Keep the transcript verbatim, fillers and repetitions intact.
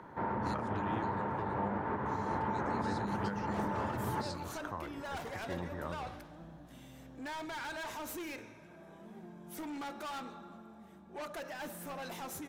صفدري خلق الله على الإطلاق نام على حصير ثم قام وقد أثر الحصير